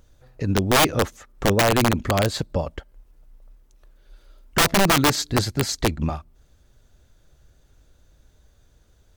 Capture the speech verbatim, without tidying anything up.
in the way of providing employer support. Topping the list is the stigma.